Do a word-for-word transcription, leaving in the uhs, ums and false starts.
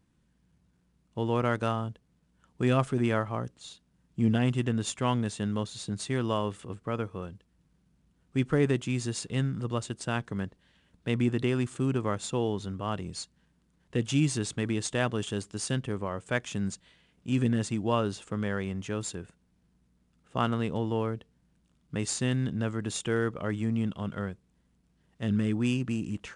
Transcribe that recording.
O Lord our God, we offer thee our hearts, united in the strongness and most sincere love of brotherhood. We pray that Jesus in the Blessed Sacrament may be the daily food of our souls and bodies, that Jesus may be established as the center of our affections, even as he was for Mary and Joseph. Finally, O Lord, may sin never disturb our union on earth, and may we be eternally